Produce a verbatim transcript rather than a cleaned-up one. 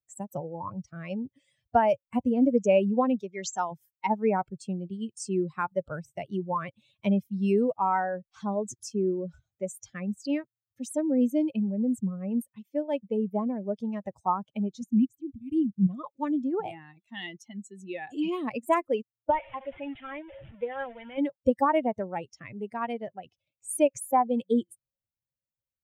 because that's a long time. But at the end of the day, you want to give yourself every opportunity to have the birth that you want. And if you are held to this timestamp, for some reason in women's minds, I feel like they then are looking at the clock and it just makes your body not want to do it. Yeah, it kind of tenses you up. Yeah, exactly. But at the same time, there are women, they got it at the right time. They got it at like six, seven, eight